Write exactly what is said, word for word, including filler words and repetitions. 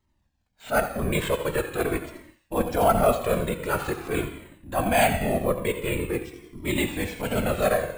ਸਨ ਉੱਨੀ ਸੌ ਪਝੱਤਰ ਵਿੱਚ ਉਹ ਜੌਨ ਹਸਟਨ ਦੀ ਕਲਾਸਿਕ ਫਿਲਮ ਦ ਮੈਨ ਹੂ ਵੁੱਡ ਬੀ ਕਿੰਗ ਵਿੱਚ ਬਿਲੀ ਫਿਸ਼ ਵਜੋਂ ਨਜ਼ਰ ਆਏ।